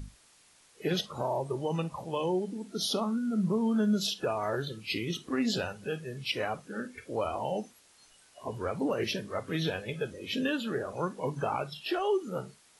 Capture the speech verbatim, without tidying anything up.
is called The Woman Clothed with the Sun, the Moon, and the Stars, and she's presented in chapter twelve of Revelation, representing the nation Israel, or, or God's chosen.